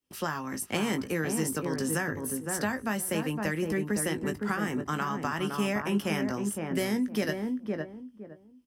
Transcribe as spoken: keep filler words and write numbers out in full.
flowers, and irresistible, and irresistible desserts. desserts. Start by saving thirty-three percent with Prime on all body care and candles. Then get a... Then get a